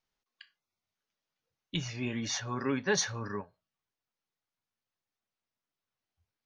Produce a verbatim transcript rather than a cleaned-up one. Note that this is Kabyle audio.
Itbir yeshuruy d asehru.